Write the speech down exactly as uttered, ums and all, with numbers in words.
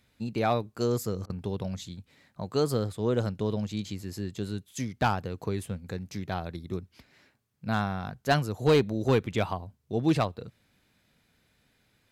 你得要割舍很多东西哦。割舍所谓的很多东西，其实是就是巨大的亏损跟巨大的利润。那这样子会不会比较好？我不晓得。